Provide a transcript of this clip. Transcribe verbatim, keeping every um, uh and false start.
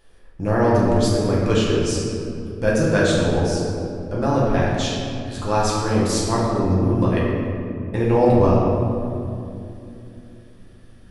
gnarled and bristling like bushes, beds of vegetables, a melon patch whose glass frames sparkled in the moonlight, and an old well.